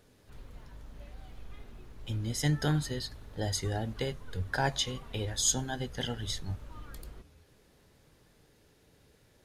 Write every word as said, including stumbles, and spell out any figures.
En ese entonces, la ciudad de Tocache era zona de terrorismo.